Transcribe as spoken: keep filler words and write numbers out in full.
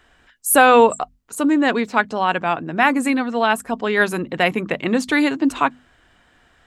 So something that we've talked a lot about in the magazine over the last couple of years, and I think the industry has been talking